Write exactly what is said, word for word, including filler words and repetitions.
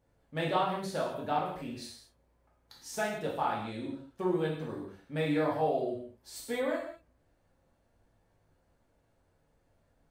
May God himself, the God of peace, sanctify you through and through. May your whole spirit,